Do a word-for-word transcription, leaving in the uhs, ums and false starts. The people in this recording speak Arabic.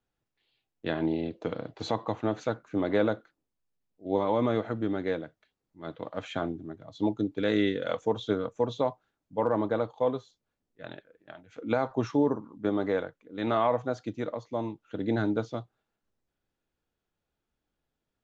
يعني ت- تثقف نفسك في مجالك و- وما يحب مجالك. ما توقفش عند مجال، اصل ممكن تلاقي فرصة فرصة بره مجالك خالص. يعني يعني ف- لها قشور بمجالك، لان أنا اعرف ناس كتير اصلا خريجين هندسة